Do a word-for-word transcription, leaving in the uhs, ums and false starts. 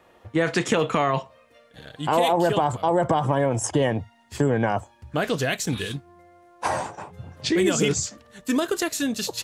You have to kill Carl. Yeah, you can't I'll, I'll rip off. Carl. I'll rip off my own skin. Soon enough. Michael Jackson did. Jesus. Wait, no, he, did Michael Jackson just